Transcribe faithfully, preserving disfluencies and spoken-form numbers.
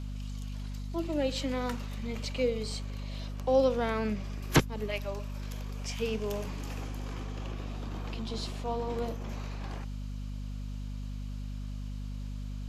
operational, and it goes all around a Lego table. You can just follow it.